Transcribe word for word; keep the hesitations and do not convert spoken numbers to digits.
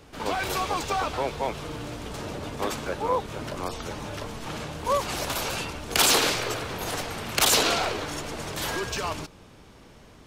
Kom, kom. Nostrad, nostrad, nostrad. Good job.